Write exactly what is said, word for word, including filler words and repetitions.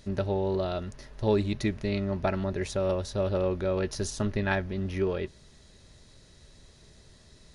the whole um, the whole YouTube thing about a month or so so, so ago. It's just something I've enjoyed.